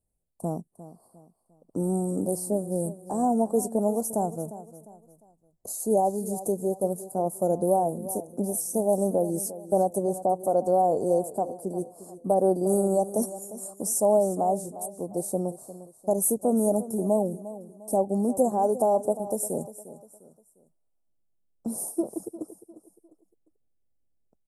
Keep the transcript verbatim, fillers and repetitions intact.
Tá. Hum, deixa eu ver. Ah, uma coisa que eu não gostava. Chiado de T V quando ficava fora do ar. Não sei, não sei se você vai lembrar disso. Quando a T V ficava fora do ar e aí ficava aquele barulhinho e até o som e a imagem, tipo, deixando. Parecia pra mim era um climão que algo muito errado tava pra acontecer.